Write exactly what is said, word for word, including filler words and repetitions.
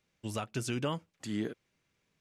So sagte Söder. Die